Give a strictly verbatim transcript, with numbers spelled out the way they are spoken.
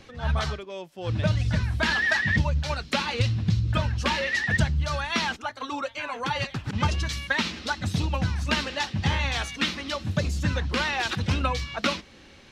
Am I gonna go for next? Belly get fat, a fat boy on a diet. Don't try it. Attack your ass like a looter in a riot. Might just fat like a sumo, slamming that ass, leaving your face in the grass. You know I don't.